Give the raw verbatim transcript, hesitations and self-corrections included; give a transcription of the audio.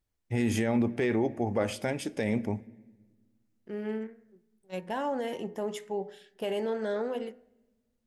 região do Peru por bastante tempo. Hum, legal, né? Então, tipo, querendo ou não, ele